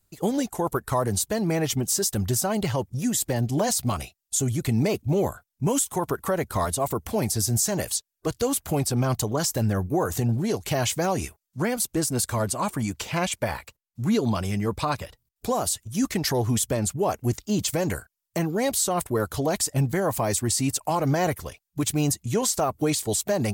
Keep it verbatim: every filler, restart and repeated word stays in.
the only corporate card and spend management system designed to help you spend less money so you can make more. Most corporate credit cards offer points as incentives, but those points amount to less than their worth in real cash value. Ramps Business Cards offer you cash back, real money in your pocket. Plus, you control who spends what with each vendor. And Ramps software collects and verifies receipts automatically, which means you'll stop wasteful spending